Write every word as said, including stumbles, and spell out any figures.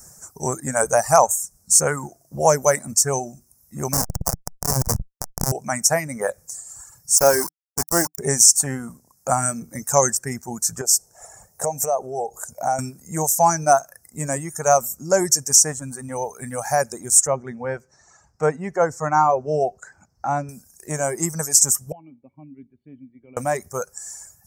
or you know, their health. So why wait until you're maintaining it? So the group is to um, encourage people to just come for that walk, and you'll find that, you know, you could have loads of decisions in your in your head that you're struggling with, but you go for an hour walk, and you know, even if it's just one of the hundred decisions you've got to make, but